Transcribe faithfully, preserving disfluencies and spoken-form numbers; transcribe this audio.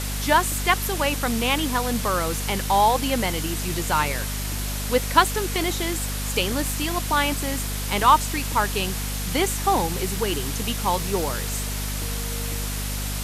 just steps away from Nanny Helen Burroughs and all the amenities you desire. With custom finishes, stainless steel appliances, and off-street parking, this home is waiting to be called yours.